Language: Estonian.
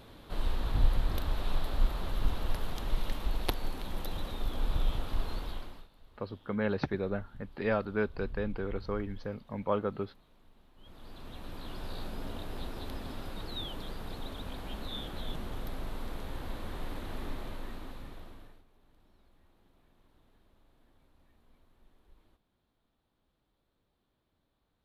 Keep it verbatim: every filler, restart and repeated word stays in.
Tasub ka meeles pidada, et heade töötajate enda juures hoidmisel on palgatõus.